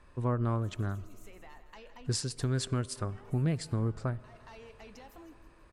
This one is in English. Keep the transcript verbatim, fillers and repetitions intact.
of our knowledge, ma'am. This is to Miss Murdstone, who makes no reply.